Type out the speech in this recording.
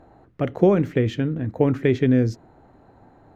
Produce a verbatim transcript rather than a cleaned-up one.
But core inflation, and core inflation is